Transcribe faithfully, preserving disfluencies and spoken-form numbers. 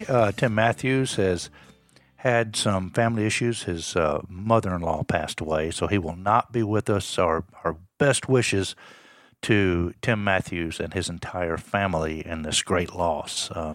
Uh, Tim Matthews has had some family issues. His uh, mother-in-law passed away, so he will not be with us. Our, our best wishes to Tim Matthews and his entire family in this great loss. Uh,